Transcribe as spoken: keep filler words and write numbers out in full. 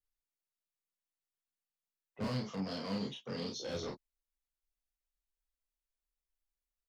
Drawing from my own experience as a